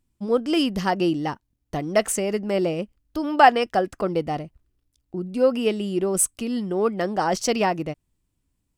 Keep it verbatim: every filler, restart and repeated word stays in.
ಮೊದ್ಲು ಇದ್ಹಾಗೆ ಇಲ್ಲ. ತಂಡಕ್ ಸೇರಿದ್ಮೇಲೆ ತುಂಬಾನೇ ಕಲ್ತ್ಕೊಂಡಿದಾರೆ. ಉದ್ಯೋಗಿಯಲ್ಲಿ ಇರೋ ಸ್ಕಿಲ್ ನೋಡ್ ನಂಗ್ ಆಶ್ಚರ್ಯ ಆಗಿದೆ.